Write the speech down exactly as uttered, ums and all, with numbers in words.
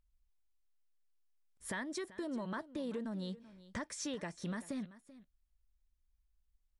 さんじゅっぷんも待っているのにタクシーが来ません。